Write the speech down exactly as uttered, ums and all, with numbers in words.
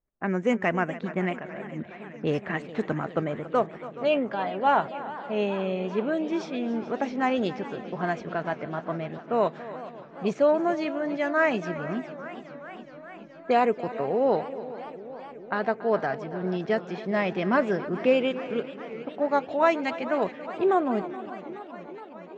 あの、前回まだ聞いてない方に、えー、かちょっとまとめると、前回は、えー、自分自身、私なりにちょっとお話伺ってまとめると、理想の自分じゃない自分であることを、ああだこうだ自分にジャッジしないで、まず受け入れる。そこが怖いんだけど、今の